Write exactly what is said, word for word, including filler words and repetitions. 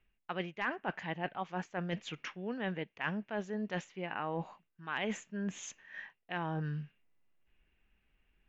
Aber die Dankbarkeit hat auch was damit zu tun, wenn wir dankbar sind, dass wir auch meistens ähm,